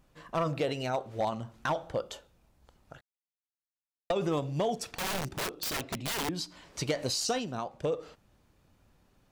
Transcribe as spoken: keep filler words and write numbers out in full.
and I'm getting out one output. So there are multiple inputs I could use to get the same output.